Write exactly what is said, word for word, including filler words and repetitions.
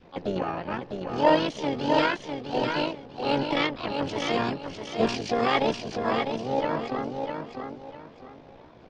Ahora, y hoy es el día en que entran en posesión de sus hogares, sus hogares,